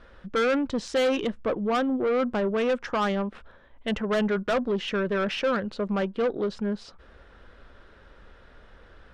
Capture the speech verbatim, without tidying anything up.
burned to say if but one word by way of triumph, and to render doubly sure their assurance of my guiltlessness.